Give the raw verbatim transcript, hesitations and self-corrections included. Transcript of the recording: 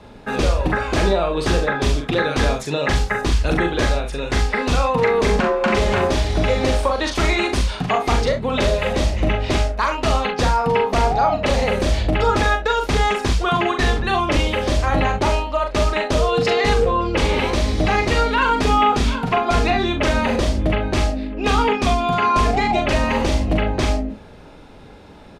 Ẹni àwọn ọ̀gbọ̀n sílẹ̀ ní we play that out, you know. And baby like that, you know. No, yeah. Aiming for the streets of Ajégúnlẹ̀. Thank God Jehovah done there. Gonna those days when would they blow me? And I thank God for the doje for me. Thank you, Lord, for my daily bread. No more, I get it back.